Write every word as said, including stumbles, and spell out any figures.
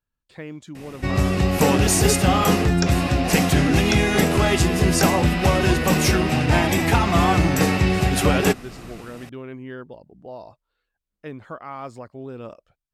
came to one of my... For the system, take two linear equations and solve what is both true and in common. It's where the... This is what we're going to be doing in here, blah, blah, blah. And her eyes like lit up.